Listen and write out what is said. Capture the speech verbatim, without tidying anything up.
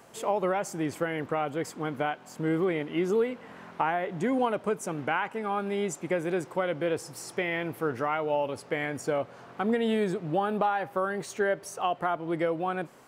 All the rest of these framing projects went that smoothly and easily. I do want to put some backing on these because it is quite a bit of span for drywall to span. So I'm going to use one by furring strips. I'll probably go one at